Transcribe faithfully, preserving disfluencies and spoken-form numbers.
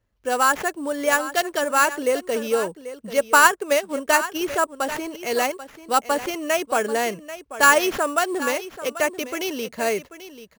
प्रवासक मूल्यांकन करबाक लेल कहियो जे पार्क में हुनका की सब पसिन एलनि वा पसिन नहि पड़लनि ताहि संबंध में एकटा टिप्पणी लिखथि।